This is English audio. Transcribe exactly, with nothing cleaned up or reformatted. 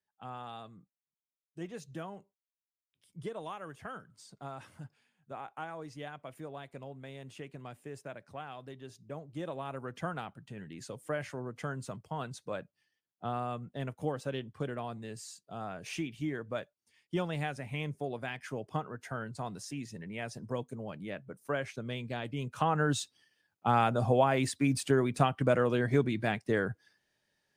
um, they just don't get a lot of returns. Uh, the, I always yap. I feel like an old man shaking my fist at a cloud. They just don't get a lot of return opportunities. So Fresh will return some punts, but um, and of course I didn't put it on this uh, sheet here, but he only has a handful of actual punt returns on the season, and he hasn't broken one yet. But Fresh, the main guy, Dean Connors, uh, the Hawaii speedster we talked about earlier, he'll be back there